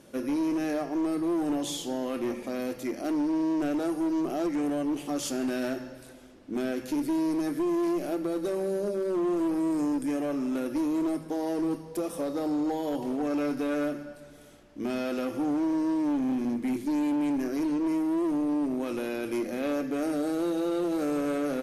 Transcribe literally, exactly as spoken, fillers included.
الذين يعملون الصالحات أن لهم أجرا حسنا ماكثين فيه أبدا وينذر الذين قالوا اتخذ الله ولدا ما لهم به من علم ولا لآبائهم